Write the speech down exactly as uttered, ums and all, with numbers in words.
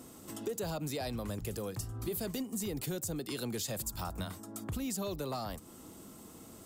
Bitte haben Sie einen Moment Geduld. Wir verbinden Sie in Kürze mit Ihrem Geschäftspartner. Please hold the line.